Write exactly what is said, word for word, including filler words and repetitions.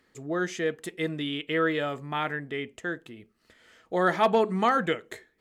worshipped in the area of modern-day Turkey? Or how about Marduk?